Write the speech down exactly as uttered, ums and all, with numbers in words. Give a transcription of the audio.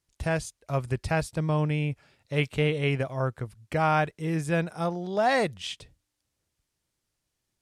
test of the testimony, aka the Ark of God, is an alleged